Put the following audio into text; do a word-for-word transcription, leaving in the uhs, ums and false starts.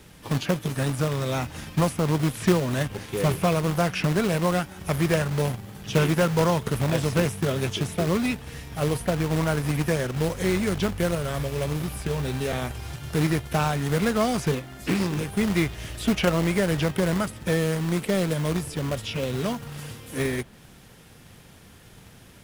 concerto organizzato dalla nostra produzione, okay. Farfalla Production dell'epoca, a Viterbo. C'era Viterbo Rock, famoso eh sì. festival che c'è stato lì allo stadio comunale di Viterbo, e io e Giampiero eravamo con la produzione lì a, per i dettagli, per le cose, e quindi su c'erano Michele, Giampiero e Mar- eh, Michele, Maurizio e Marcello, eh,